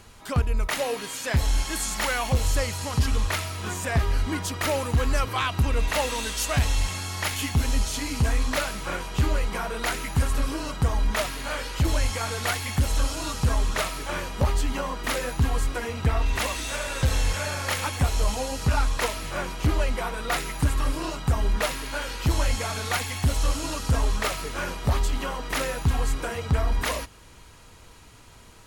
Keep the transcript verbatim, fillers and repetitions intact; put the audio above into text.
Cut in the cul-de-sac. This is where Jose front you them is at. Meet your quota whenever I put a quote on the track. Keeping the G ain't nothing. You ain't gotta like it cause the hood don't love it. You ain't gotta like it cause the hood don't love it. Watch a young player do his thing out public. I got the whole block up. You ain't gotta like it cause the hood don't love it. You ain't gotta like it cause the hood don't love it. Watch a young player do his thing out public.